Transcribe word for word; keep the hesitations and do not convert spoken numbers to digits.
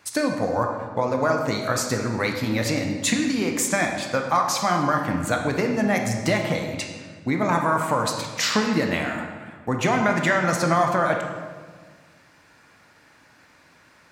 Still poor, while the wealthy are still raking it in, to the extent that Oxfam reckons that within the next decade, we will have our first trillionaire. We're joined by the journalist and author at